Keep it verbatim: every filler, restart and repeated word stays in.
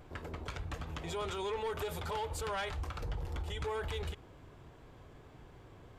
These ones are a little more difficult. It's all right. Keep working. Keep